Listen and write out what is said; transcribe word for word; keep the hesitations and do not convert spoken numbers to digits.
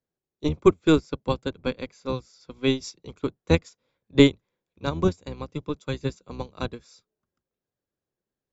Input fields supported by Excel surveys include text, date, numbers and multiple choices among others.